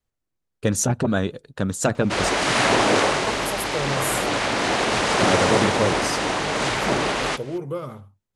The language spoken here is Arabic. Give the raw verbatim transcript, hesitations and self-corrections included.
كان الساعة كام كان الساعة كام في ستة؟ خمسة ستة ونص. لا ده بدري خالص. الطابور بقى.